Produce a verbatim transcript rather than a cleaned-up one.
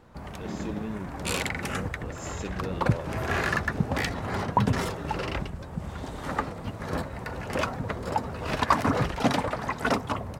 assuming a single